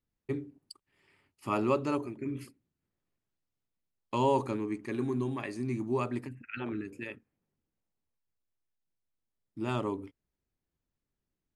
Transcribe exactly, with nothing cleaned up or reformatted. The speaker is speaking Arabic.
فاهم؟ فالواد ده لو كان كمل في- اه كانوا بيتكلموا ان هم عايزين يجيبوه قبل كاس العالم اللي هيتلعب. لا يا راجل.